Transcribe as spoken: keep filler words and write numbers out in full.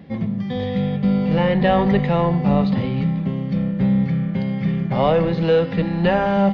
lying down the compost heap. I was looking up